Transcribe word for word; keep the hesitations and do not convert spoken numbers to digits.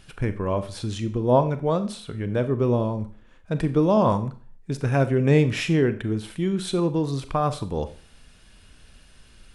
newspaper offices, you belong at once or you never belong, and to belong is to have your name sheared to as few syllables as possible.